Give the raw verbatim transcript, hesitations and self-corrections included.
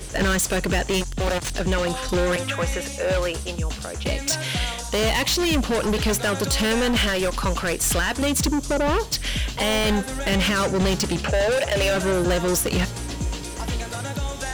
and I spoke about the importance of knowing flooring choices early in your project. They're actually important because they'll determine how your concrete slab needs to be put out and, and how it will need to be poured and the overall levels that you have